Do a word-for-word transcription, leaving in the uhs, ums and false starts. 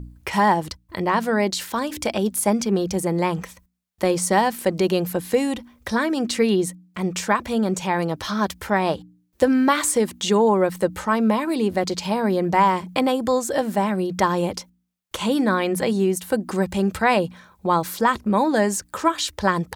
curved and average five to eight centimeters in length. They serve for digging for food, climbing trees, and trapping and tearing apart prey. The massive jaw of the primarily vegetarian bear enables a varied diet. Canines are used for gripping prey, while flat molars crush plant